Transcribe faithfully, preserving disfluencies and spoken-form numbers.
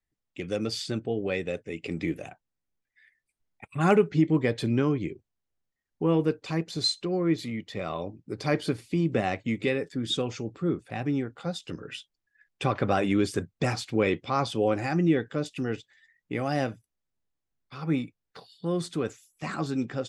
Give them a simple way that they can do that. How do people get to know you? Well, the types of stories you tell, the types of feedback, you get it through social proof. Having your customers talk about you is the best way possible. And having your customers, you know, I have probably close to a thousand customers